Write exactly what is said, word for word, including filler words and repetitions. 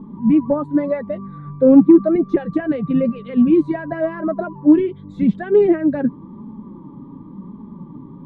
big boss में गए थे तो उनकी उतनी चर्चा नहीं थी, लेकिन एल्विश यादव यार मतलब पूरी सिस्टम ही हैंग कर